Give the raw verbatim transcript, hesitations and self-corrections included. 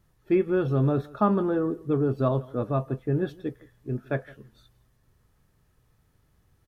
Fevers are most commonly the result of opportunistic infections.